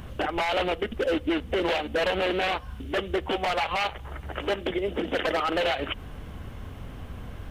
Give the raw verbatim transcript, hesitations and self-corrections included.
isticmaalana dhibka ay jeesteen waan garanaynaa dambi kuma laha dambiga intiisa badan annaga